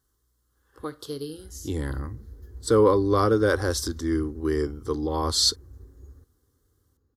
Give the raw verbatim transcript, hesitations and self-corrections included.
Poor kitties. Yeah. So a lot of that has to do with the loss